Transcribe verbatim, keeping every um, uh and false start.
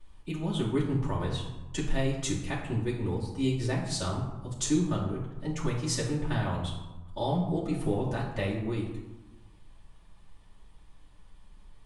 It was a written promise to pay to Captain Vignoles the exact sum of two hundred and twenty-seven pounds on or before that day week.